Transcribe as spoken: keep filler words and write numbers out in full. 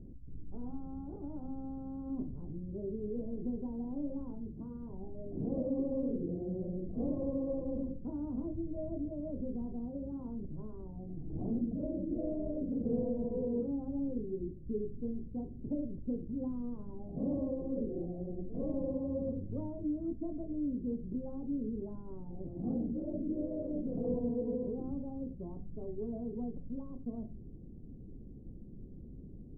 Think that pigs could fly? Oh, yes, oh. Well, you can believe this bloody lie. Hundred years ago. Well, they thought the world was flat or